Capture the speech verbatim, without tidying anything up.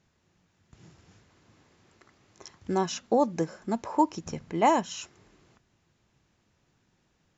наш отдых на пхукете пляж